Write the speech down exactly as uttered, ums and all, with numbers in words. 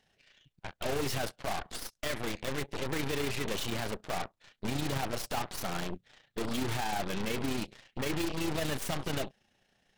always has props. Every every every video she does, she has a prop. You need to have a stop sign that you have, and maybe maybe even it's something that